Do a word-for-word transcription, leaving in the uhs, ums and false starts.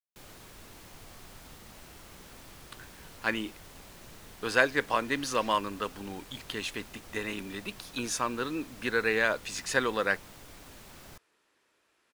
Hani özellikle pandemi zamanında bunu ilk keşfettik, deneyimledik. İnsanların bir araya fiziksel olarak